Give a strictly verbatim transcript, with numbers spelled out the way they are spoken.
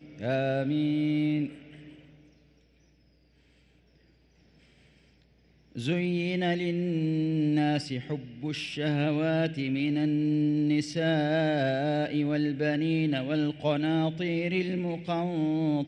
آمين. زين للناس حب الشهوات من النساء والبنين والقناطير المقنطرة